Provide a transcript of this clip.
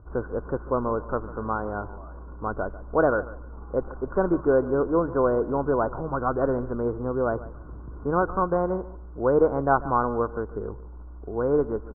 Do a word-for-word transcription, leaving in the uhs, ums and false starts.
because slow-mo is perfect for my uh, montage. Whatever. It's it's going to be good. You'll, you'll enjoy it. You won't be like, oh my god, the editing's amazing. You'll be like, you know what, Chrome Bandit? Way to end off Modern Warfare two. Way to just